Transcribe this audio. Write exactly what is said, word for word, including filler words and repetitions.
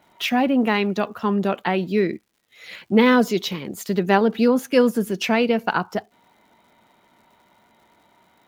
trading game dot com dot a u. Now's your chance to develop your skills as a trader for up to